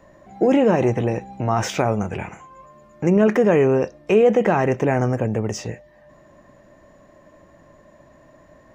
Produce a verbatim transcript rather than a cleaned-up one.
ഒരു കാര്യത്തിൽ മാസ്റ്റർ ആവുന്നതിലാണ്. നിങ്ങൾക്ക് കഴിവ് ഏത് കാര്യത്തിലാണെന്ന് കണ്ടുപിടിച്ച്